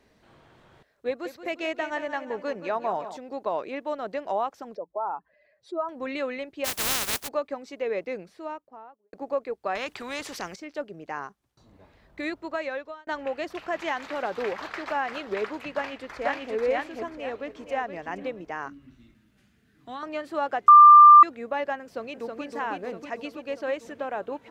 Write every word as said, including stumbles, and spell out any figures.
외부 스펙에 해당하는 항목은 영어, 중국어, 일본어 등 어학 성적과 수학 물리 올림피아드, 외국어 경시대회 등 수학, 과학, 외국어 교과의 교외 수상 실적입니다. 교육부가 열거한 항목에 속하지 않더라도 학교가 아닌 외부 기관이 주최한 대회의 수상 내역을 기재하면 안 됩니다. 어학연수와 같은 교육 유발 가능성이 높은 사항은 자기소개서에 쓰더라도